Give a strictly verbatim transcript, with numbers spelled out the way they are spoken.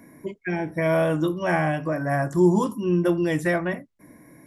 À, Dũng là gọi là thu hút đông người xem đấy.